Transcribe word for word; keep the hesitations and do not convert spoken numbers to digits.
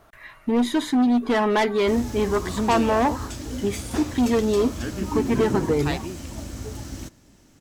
Une source militaire malienne évoque trois morts et six prisonniers du côté des rebelles.